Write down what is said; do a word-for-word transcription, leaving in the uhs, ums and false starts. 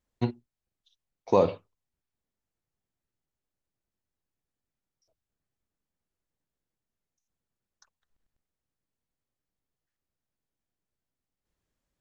Hum, Claro.